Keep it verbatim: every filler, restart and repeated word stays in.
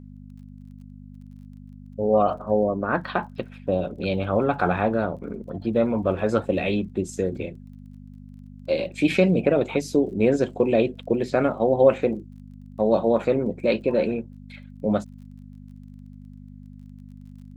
هو هو معاك حق في، يعني هقول لك على حاجة دي دايما بلاحظها في العيد بالذات يعني. آه، في فيلم كده بتحسه بينزل كل عيد كل سنة، هو هو الفيلم، هو هو فيلم تلاقي كده ايه، ممثل.